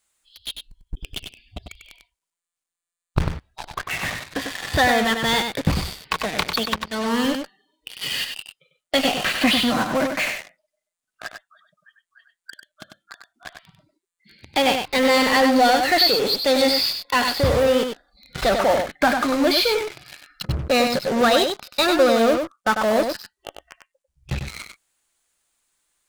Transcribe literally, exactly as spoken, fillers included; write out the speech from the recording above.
Sorry about that. Sorry for taking so long. Okay, professional at work. Okay, and then I love her shoes. They're just absolutely so cool. Buckletion is white and blue buckles.